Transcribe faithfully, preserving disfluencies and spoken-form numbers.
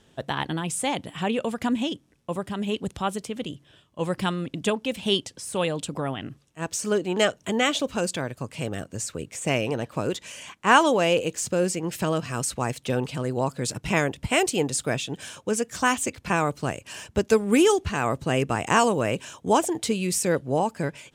about that. And I said, how do you overcome hate? Overcome hate with positivity. Overcome, don't give hate soil to grow in. Absolutely. Now, a National Post article came out this week saying, and I quote, Alloway exposing fellow housewife Joan Kelly Walker's apparent panty indiscretion was a classic power play. But the real power play by Alloway wasn't to usurp Walker.